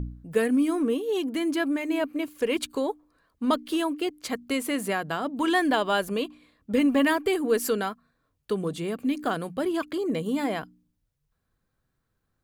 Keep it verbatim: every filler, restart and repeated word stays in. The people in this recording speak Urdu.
گرمیوں میں ایک دن جب میں نے اپنے فریج کو مکھیوں کے چھتے سے زیادہ بلند آواز میں بھنبھناتے ہوئے سنا تو مجھے اپنے کانوں پر یقین نہیں آیا!